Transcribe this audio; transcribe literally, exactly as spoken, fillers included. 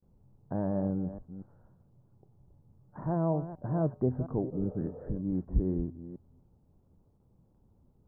And how how difficult was it for you to